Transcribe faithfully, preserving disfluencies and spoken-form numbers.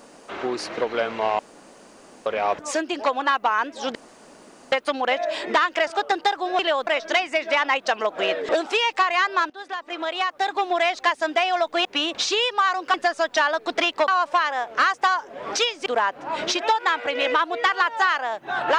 pus problema. Sunt din Comuna Ban, județul Mureș, dar am crescut în Târgu Mureș, treizeci de ani aici am locuit. În fiecare an m-am dus la primăria Târgu Mureș ca să-mi dea eu locuit și m-a aruncat în socială cu trei copii afară. Asta cinci zile durat și tot n-am primit, m-am mutat la țară. La